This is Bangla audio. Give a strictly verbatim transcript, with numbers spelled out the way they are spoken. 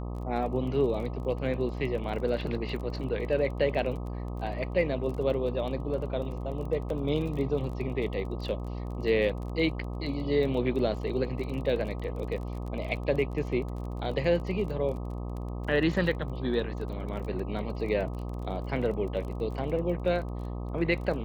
আ বন্ধু আমি তো প্রথম এই বলছি যে মার্বেল আসলে বেশি পছন্দ। এটার একটাই কারণ, আ একটাই না বলতে পারবো যে অনেকগুলো তো কারণ আছে। তার মধ্যে একটা মেইন রিজন হচ্ছে কিন্তু এটাই, বুঝছো? যে এই এই যে মুভিগুলো আছে এগুলো কিন্তু ইন্টারকানেক্টেড। ওকে? মানে একটা দেখতেছি, আ দেখা যাচ্ছে কি ধরো আ রিসেন্ট একটা মুভি বের হইছে তোমার মার্ভেলের নাম হচ্ছে গিয়া আ 'থান্ডারবোল্ট' আরকি। তো 'থান্ডারবোল্ট'টা আমি দেখতাম